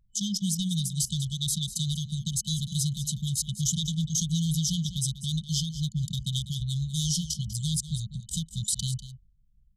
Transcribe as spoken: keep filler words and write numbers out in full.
Wciąż nie znamy nazwiska nowego selekcjonera piłkarskiej reprezentacji Polski. Pośrednio posiedzeniu zarządu K Z N żadne konkrety nie padły, mówi rzecznik Związku Zakup Kwiatkowski.